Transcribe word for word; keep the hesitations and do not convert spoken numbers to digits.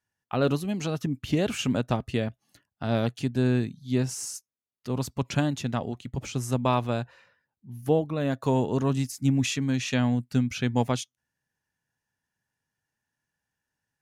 Ale rozumiem, że na tym pierwszym etapie, kiedy jest to rozpoczęcie nauki poprzez zabawę, w ogóle jako rodzic nie musimy się tym przejmować.